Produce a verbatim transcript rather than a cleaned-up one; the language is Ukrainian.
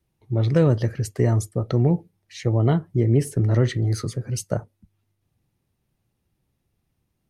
Важлива для християнства тому, що вона є місцем народження Ісуса Христа.